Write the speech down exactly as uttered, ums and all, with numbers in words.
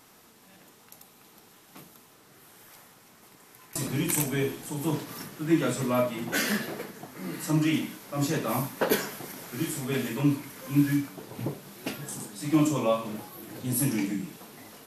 그리 총배 소소 그들 야설라기 삼지 감시했다. 그리 총배 내동 인류 시경 초라 인생 중기